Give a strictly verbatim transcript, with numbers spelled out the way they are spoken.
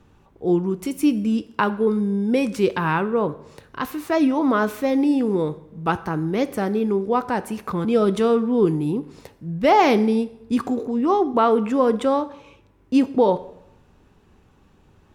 òru títí di aago méje àárọ̀. Afẹ́fẹ́ yóò máa fẹ́ ní ìwọ̀n bàtà mẹ́ta nínú wákàtí kan ní ọjọ́rú òní. Bẹ́ẹ̀ ni ìkùkù yóò gba ojú ọjọ́. Ipò